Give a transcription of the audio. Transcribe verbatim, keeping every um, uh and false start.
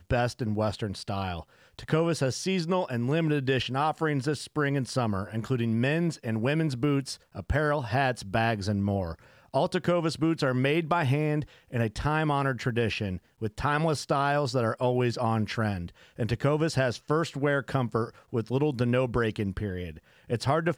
best in Western style. Tecovas has seasonal and limited edition offerings this spring and summer, including men's and women's boots, apparel, hats, bags, and more. All Tecovas boots are made by hand in a time-honored tradition with timeless styles that are always on trend. And Tecovas has first wear comfort with little to no break-in period. It's hard to